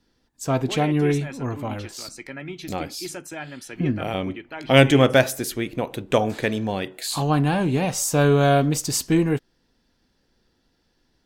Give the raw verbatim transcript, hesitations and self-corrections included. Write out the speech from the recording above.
It's either January or a virus. Nice. Hmm. Um, I'm going to do my best this week not to donk any mics. Oh, I know, yes. So, uh, Mister Spooner...